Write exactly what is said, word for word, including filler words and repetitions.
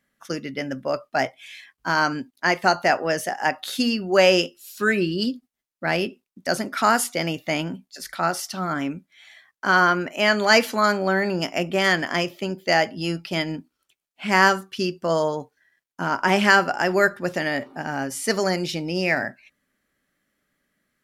included in the book, but um, I thought that was a key way, free, right? It doesn't cost anything, just costs time. Um, and lifelong learning. Again, I think that you can have people, uh, I have, I worked with an, a, a civil engineer.